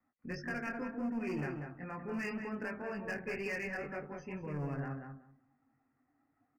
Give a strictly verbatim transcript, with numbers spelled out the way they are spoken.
Deskargatu puntu lila, emakumeen kontrako indarkeriaren aurkako sinboloa da.